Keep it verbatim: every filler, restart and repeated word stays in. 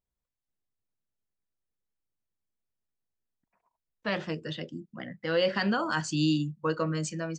Perfecto, Jackie. Bueno, te voy dejando, así voy convenciendo a mis